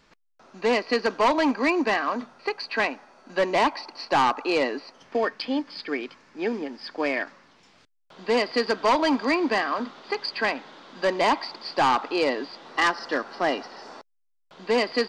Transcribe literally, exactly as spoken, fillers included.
This is a Bowling Green bound six train. The next stop is fourteenth Street, Union Square. This is a Bowling Green bound six train. The next stop is Astor Place. This is